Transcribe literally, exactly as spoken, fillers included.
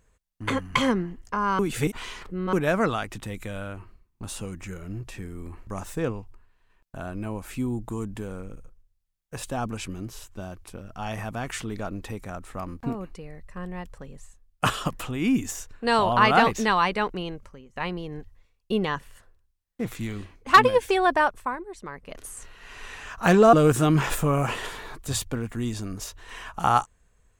uh, would ever like to take a, a sojourn to Brathil. Uh, know a few good uh, establishments that uh, I have actually gotten takeout from. Oh dear, Conrad, please. Please. No, All I right. don't. No, I don't mean please. I mean enough. If you. How do you feel about farmers markets? I love them for disparate reasons. Uh,